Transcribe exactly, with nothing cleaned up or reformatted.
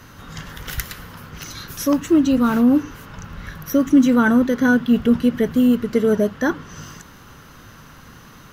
सूक्ष्म जीवाणुओं सूक्ष्म जीवाणुओं तथा कीटों की प्रति प्रतिरोधकता